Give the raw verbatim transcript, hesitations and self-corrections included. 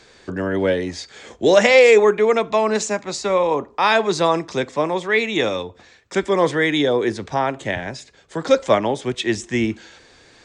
Ordinary ways. Well, hey, we're doing a bonus episode. I was on ClickFunnels Radio. ClickFunnels Radio is a podcast for ClickFunnels, which is the